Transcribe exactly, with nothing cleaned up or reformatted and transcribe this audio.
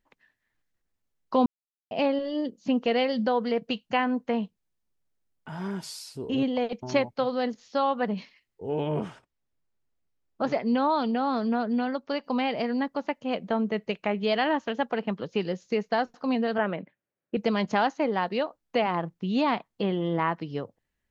Compré el, sin querer el doble picante Ah, su- y le eché no. todo el sobre. Uf, O sea, no, no, no, no lo pude comer. Era una cosa que donde te cayera la salsa, por ejemplo, si, les, si estabas comiendo el ramen y te manchabas el labio, te ardía el labio.